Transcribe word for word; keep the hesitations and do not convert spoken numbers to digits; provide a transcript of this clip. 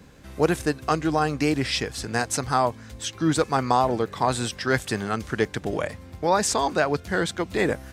What if the underlying data shifts and that somehow screws up my model or causes drift in an unpredictable way? Well, I solved that with Periscope data.